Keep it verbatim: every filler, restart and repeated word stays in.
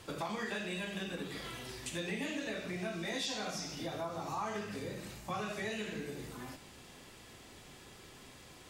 இப்போ தமிழில் நிகண்டுன்னு இருக்கு. இந்த நிகண்டில் எப்படின்னா மேஷராசிக்கு, அதாவது ஆடுக்கு பல பேர்கள் இருக்குது.